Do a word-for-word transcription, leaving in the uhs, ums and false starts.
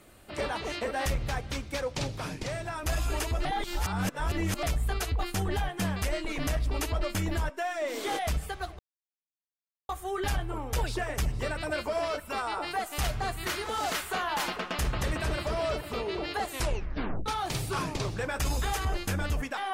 aqui quero cuca. Ela mesmo não pode ouvir nada. Sempre com a fulana. Ele mesmo não pode ouvir nada. Sempre com a fulano. E ela tá nervosa. Vê só, tá assim, moça. Ele tá nervoso. Vê só, moço. O problema é tu, problema é dúvida.